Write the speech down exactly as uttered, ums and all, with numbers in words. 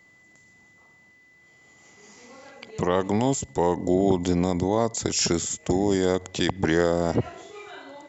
прогноз погоды на двадцать шестое октября